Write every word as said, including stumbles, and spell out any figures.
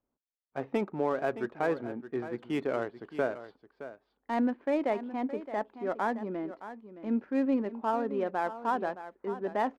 I think more advertisement is the key to our success. I'm afraid I can't accept your argument. Improving the quality of our products is the best